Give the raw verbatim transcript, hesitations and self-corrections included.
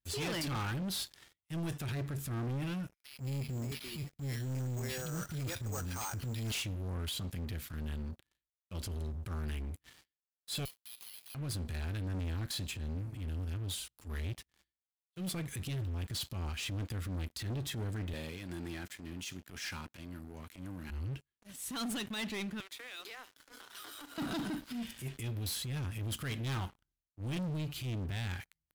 At times, and with the hyperthermia, mm-hmm. you wear, you have to wear cotton. She wore something different and felt a little burning. So that wasn't bad. And then the oxygen, you know, that was great. It was like, again, like a spa. She went there from like ten to two every day, and then the afternoon she would go shopping or walking around. It sounds like my dream come true. Yeah. it, it was, yeah, it was great. Now, when we came back